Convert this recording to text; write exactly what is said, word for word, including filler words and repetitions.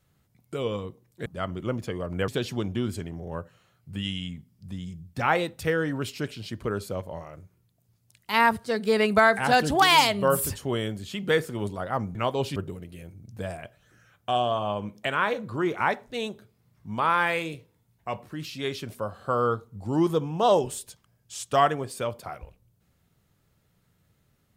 Uh, let me tell you, I've never said she wouldn't do this anymore. The the dietary restriction she put herself on. After giving birth After to twins. Giving birth to twins. She basically was like, I'm, and although she's doing again, that. Um, and I agree. I think my appreciation for her grew the most starting with Self-Titled.